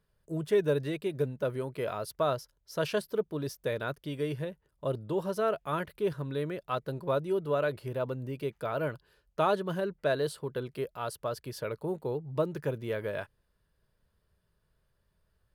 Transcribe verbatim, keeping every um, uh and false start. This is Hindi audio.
ऊँचे दर्जे के गन्तव्यों के आसपास सशस्त्र पुलिस तैनात की गई है और दो हजार आठ के हमले में आतंकवादियों द्वारा घेराबंदी के कारण ताजमहल पैलेस होटल के आसपास की सड़कों को बंद कर दिया गया।